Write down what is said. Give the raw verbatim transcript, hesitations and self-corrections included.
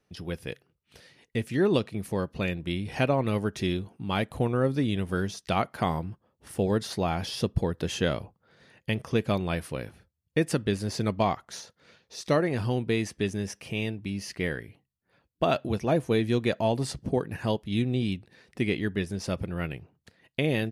with it. If you're looking for a plan B, head on over to mycorneroftheuniverse.com forward slash support the show and click on LifeWave. It's a business in a box. Starting a home-based business can be scary, but with LifeWave, you'll get all the support and help you need to get your business up and running. And